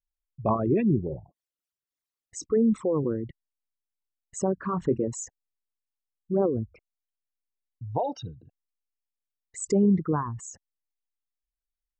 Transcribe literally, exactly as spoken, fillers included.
Biennial. Spring forward. Sarcophagus. Relic. Vaulted. Stained glass.